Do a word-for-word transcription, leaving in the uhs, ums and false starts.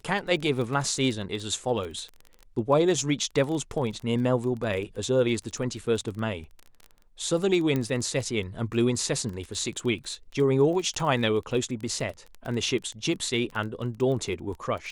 account they give of last season is as follows. The whalers reached Devil's Point near Melville Bay as early as the twenty-first of May. Southerly winds then set in and blew incessantly for six weeks, during all which time they were closely beset, and the ships Gypsy and Undaunted were crushed.